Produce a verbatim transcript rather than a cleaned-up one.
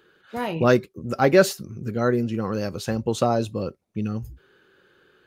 Right. Like, I guess the Guardians, you don't really have a sample size, but, you know,